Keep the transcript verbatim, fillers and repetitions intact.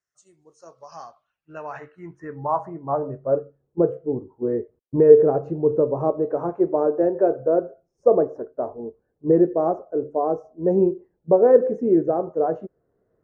कराची मुर्तज़ा वहाब लवाहिकीन से माफी मांगने पर मजबूर हुए। मेयर कराची मुर्तज़ा वहाब ने कहा कि वालिदैन का दर्द समझ सकता हूँ, मेरे पास अल्फाज नहीं, बगैर किसी इल्जाम तराशी